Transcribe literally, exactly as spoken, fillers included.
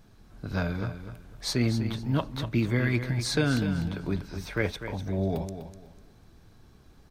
though seemed not to be very concerned with the threat of war.